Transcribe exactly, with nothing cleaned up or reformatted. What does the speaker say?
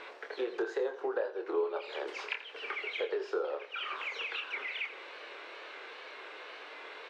eat the same food as the grown-up hens. That is uh,